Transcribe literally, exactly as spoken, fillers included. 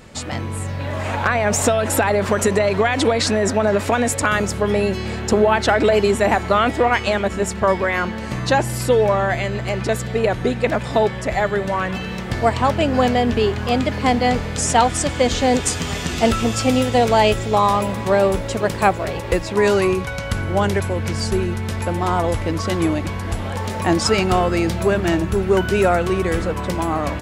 I am so excited for today. Graduation is one of the funnest times for me to watch our ladies that have gone through our Amethyst program just soar and, and just be a beacon of hope to everyone. We're helping women be independent, self-sufficient, and continue their lifelong road to recovery. It's really wonderful to see the model continuing and seeing all these women who will be our leaders of tomorrow.